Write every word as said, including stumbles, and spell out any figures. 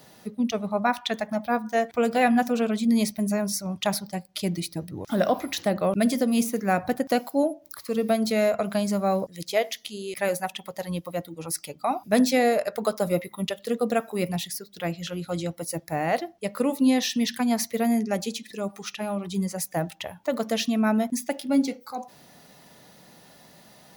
opiekuńczo-wychowawcze tak naprawdę polegają na to, że rodziny nie spędzają ze sobą czasu tak jak kiedyś to było. Ale oprócz tego będzie to miejsce dla P T T K-u, który będzie organizował wycieczki krajoznawcze po terenie powiatu gorzowskiego. Będzie pogotowie opiekuńcze, którego brakuje w naszych strukturach, jeżeli chodzi o P C P R, jak również mieszkania wspierane dla dzieci, które opuszczają rodziny zastępcze. Tego też nie mamy, więc taki będzie kop